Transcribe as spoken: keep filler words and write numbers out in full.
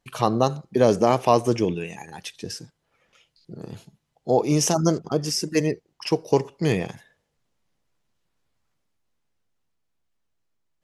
kandan biraz daha fazlaca oluyor yani açıkçası. Ee, O insanların acısı beni çok korkutmuyor yani.